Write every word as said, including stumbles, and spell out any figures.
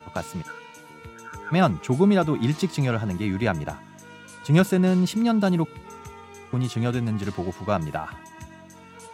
것 같습니다. 그러면 조금이라도 일찍 증여를 하는 게 유리합니다. 증여세는 십 년 단위로 돈이 증여됐는지를 보고 부과합니다.